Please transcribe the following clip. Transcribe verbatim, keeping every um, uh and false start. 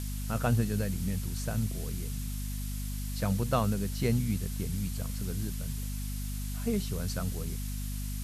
他干脆就在里面读《三国演义》。想不到那个监狱的典狱长是个日本人，他也喜欢《三国演义》。